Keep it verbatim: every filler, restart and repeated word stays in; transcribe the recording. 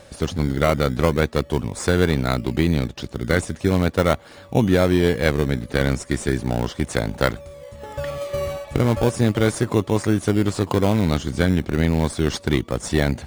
istočnog grada Drobeta Turnus Severi na dubini od četrdeset kilometara, objavio je Evromediteranski seizmološki centar. Prema posljednjem preseku od posljedica virusa korona u našoj zemlji preminulo su još tri pacijenta.